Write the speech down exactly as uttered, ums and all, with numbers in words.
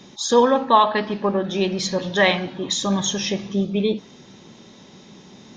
Solo poche tipologie di sorgenti sono suscettibili